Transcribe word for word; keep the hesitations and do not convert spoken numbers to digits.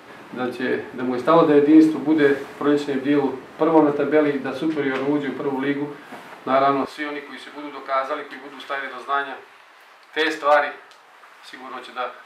da će, da mu je stalo da jedinstvo bude u prvenstvenom dijelu prvo na tabeli, da superiorno uđe u prvu ligu. Naravno, svi oni koji se budu dokazali, koji budu stavili do znanja te stvari, sigurno će da